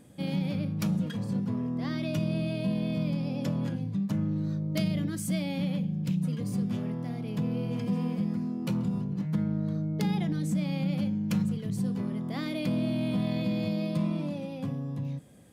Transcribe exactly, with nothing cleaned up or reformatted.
Yo lo soportaré, pero no sé si lo soportaré, pero no sé si lo soportaré.